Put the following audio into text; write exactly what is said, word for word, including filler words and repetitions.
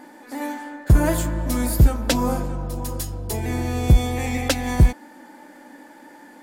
Хочу быть с тобой.